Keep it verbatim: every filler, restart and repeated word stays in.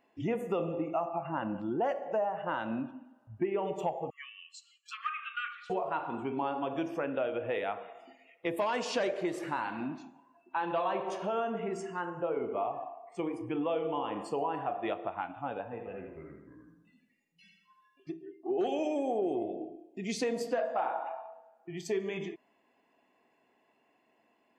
Give them the upper hand. Let their hand be on top of yours. So I want you to notice what happens with my, my good friend over here. If I shake his hand and I turn his hand over so it's below mine, so I have the upper hand. Hi there, hey lady. Ooh! Did you see him step back? Did you see him immediately?